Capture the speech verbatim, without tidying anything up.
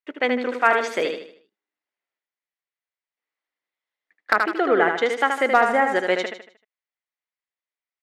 pentru farisei. Capitolul acesta se bazează pe